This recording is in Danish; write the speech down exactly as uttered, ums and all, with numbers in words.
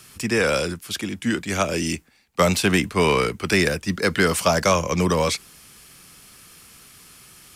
de der forskellige dyr, de har i børne-tv på, på D R, de bliver frækkere, og nu er der også